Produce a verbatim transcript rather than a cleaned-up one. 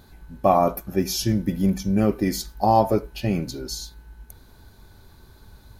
But they soon begin to notice other changes.